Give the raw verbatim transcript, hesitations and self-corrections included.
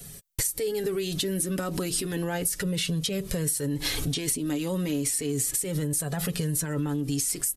Staying in the region, Zimbabwe Human Rights Commission chairperson Jesse Mayome says seven South Africans are among the six